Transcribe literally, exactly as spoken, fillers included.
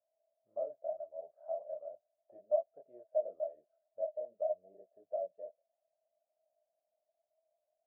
Most animals, however, do not produce cellulose, the enzyme needed to digest.